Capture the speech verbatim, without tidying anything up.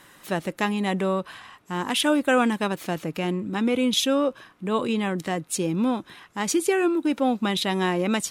fathakangi na do ashawi karwana ka fathakan mamerin sho do ina da jemo si jero mo ko ipong mansanga yamach